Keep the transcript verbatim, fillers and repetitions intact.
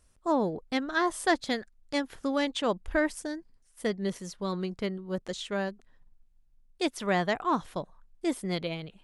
Oh, am I such an influential person?" said Mrs. Wilmington, with a shrug. "It's rather awful, isn't it, Annie?"